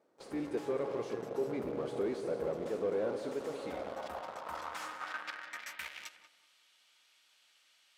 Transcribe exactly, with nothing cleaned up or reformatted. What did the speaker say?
Στείλτε τώρα προσωπικό μήνυμα στο Instagram για δωρεάν συμμετοχή.